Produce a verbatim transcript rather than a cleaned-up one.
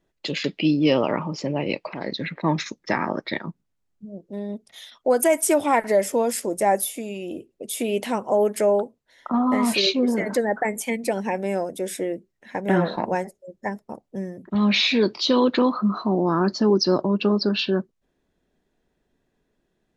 就是毕业了，然后现在也快就是放暑假了，这样。嗯嗯，我在计划着说暑假去去一趟欧洲，但哦，是现在是正在办签证，还没有就是还没有办好。完全办好。嗯哦，是去欧洲很好玩，而且我觉得欧洲就是